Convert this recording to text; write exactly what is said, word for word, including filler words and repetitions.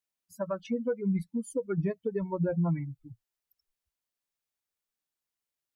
è stata al centro di un discusso progetto di ammodernamento.